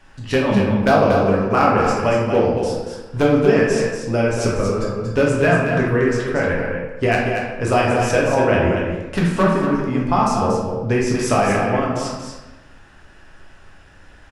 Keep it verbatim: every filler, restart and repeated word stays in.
Gentlemen bellow their loudest like bulls, though this, let us suppose, does them the greatest credit. Yet, as I have said already, confronted with the impossible, they subside at once.